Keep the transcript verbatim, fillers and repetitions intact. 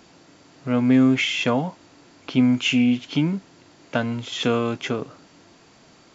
Runme Shaw Kum Chee Kin Tan Ser Cher